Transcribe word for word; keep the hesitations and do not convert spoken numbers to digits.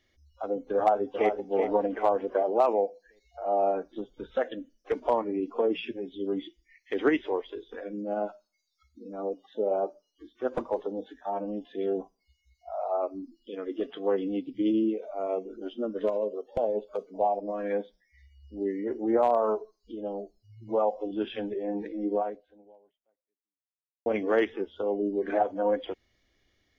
I think they're highly capable of running cars at that level. Uh, just the second component of the equation is his resources, and uh, you know it's uh, it's difficult in this economy to um, you know to get to where you need to be. Uh, there's numbers all over the place, but the bottom line is we we are you know well positioned in E-lights and well respected winning races, so we would have no interest